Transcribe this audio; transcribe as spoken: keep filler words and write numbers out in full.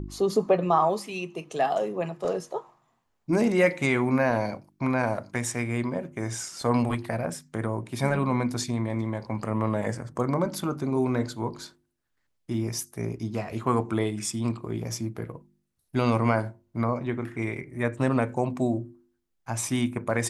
su super mouse y teclado y bueno, todo esto. No diría que una, una P C gamer, que es- son muy caras, pero quizá en algún Ujú. momento sí me anime a comprarme una de esas. Por el momento solo tengo una Xbox y este, y ya, y juego Play cinco y así, pero lo normal, ¿no? Yo creo que ya tener una compu así que parece